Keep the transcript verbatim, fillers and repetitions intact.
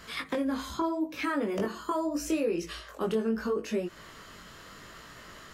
And in the whole canon, in the whole series of Devon Coultry,